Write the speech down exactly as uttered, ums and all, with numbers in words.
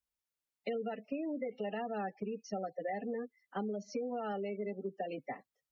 El barquer ho declarava a crits a la taverna amb la seua alegre brutalitat.